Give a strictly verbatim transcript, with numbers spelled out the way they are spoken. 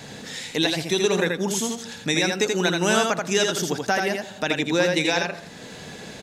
en la gestión de los recursos mediante una nueva partida presupuestaria para que puedan llegar